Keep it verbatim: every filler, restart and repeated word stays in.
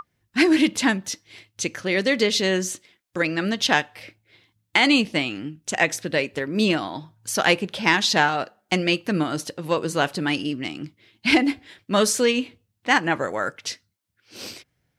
I would attempt to clear their dishes, bring them the check, anything to expedite their meal so I could cash out and make the most of what was left of my evening. And mostly, that never worked.